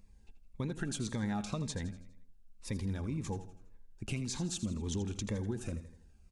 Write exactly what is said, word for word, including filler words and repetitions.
When the prince was going out hunting, thinking no evil, the king's huntsman was ordered to go with him.